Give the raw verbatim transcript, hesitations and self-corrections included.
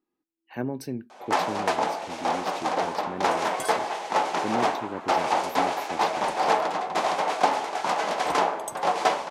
Hamilton quaternions can be used to replace many matrices, but not to represent revealed first space.